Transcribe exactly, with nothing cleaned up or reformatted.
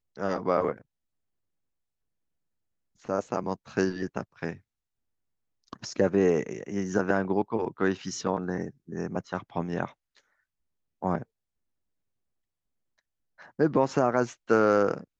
Ah bah ouais, ça, ça monte très vite après. Parce qu'il y avait, ils avaient un gros co- coefficient, les, les matières premières. Ouais. Mais bon, ça reste. euh,